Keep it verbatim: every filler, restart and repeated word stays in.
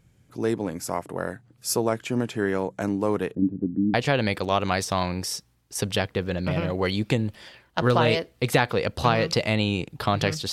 labeling software. Select your material and load it into the beat. I try to make a lot of my songs subjective in a manner mm-hmm. where you can apply relate it. Exactly apply mm-hmm. it to any context mm-hmm. or